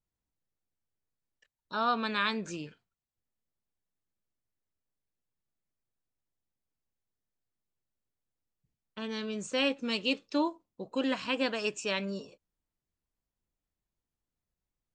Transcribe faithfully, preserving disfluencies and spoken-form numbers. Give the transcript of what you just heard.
اه، ما انا عندي. انا من ساعة ما جبته وكل حاجة بقت يعني.